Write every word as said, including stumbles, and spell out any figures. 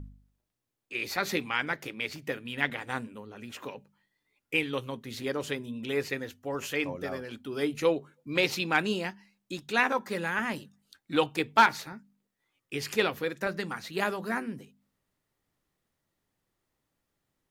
esa semana que Messi termina ganando la Leagues Cup, en los noticieros en inglés, en Sports Center, Hola. en el Today Show, Messi manía, y claro que la hay. Lo que pasa es que la oferta es demasiado grande.